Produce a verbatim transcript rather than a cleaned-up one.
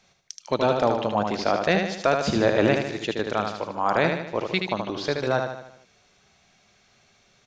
Odată automatizate, stațiile electrice de transformare vor fi conduse de la